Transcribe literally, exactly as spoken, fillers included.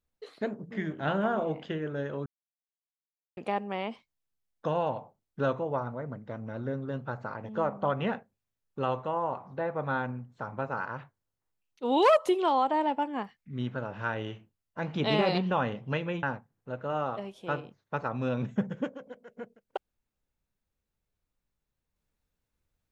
นั่นคืออ่าโอเคเลยโอ เหมือนกันไหมก็เราก็วางไว้เหมือนกันนะเรื่องเรื่องภาษาอืเนี่ยก็ตอนเนี้ยมเราก็ได้ประมาณสามภาษาอู้จริงเหรอได้อะไรบ้างอ่ะมีภาษาไทยอังกฤษเอนี่ได้นิดหน่อยอไม่ไม่มากแล้วก็โอเคภาภาษาเมือง